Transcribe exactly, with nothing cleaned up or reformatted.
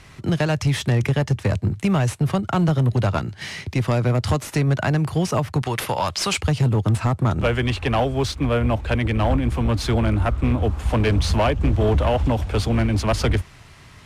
relativ schnell gerettet werden, die meisten von anderen Ruderern. Die Feuerwehr war trotzdem mit einem Großaufgebot vor Ort, so Sprecher Lorenz Hartmann. Weil wir nicht genau wussten, weil wir noch keine genauen Informationen hatten, ob von dem zweiten Boot auch noch Personen ins Wasser gefallen sind.